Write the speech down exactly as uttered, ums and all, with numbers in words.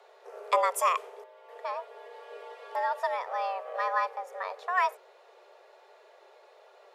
And that's it. Okay. But ultimately, my life is my choice.